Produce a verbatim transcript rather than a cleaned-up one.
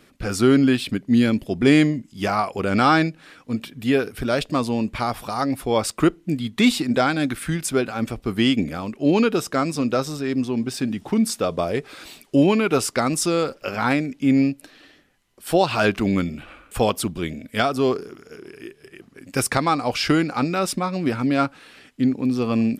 persönlich mit mir ein Problem, ja oder nein, und dir vielleicht mal so ein paar Fragen vorskripten, die dich in deiner Gefühlswelt einfach bewegen, ja, und ohne das Ganze, und das ist eben so ein bisschen die Kunst dabei, ohne das Ganze rein in Vorhaltungen vorzubringen, ja, also das kann man auch schön anders machen. Wir haben ja in unseren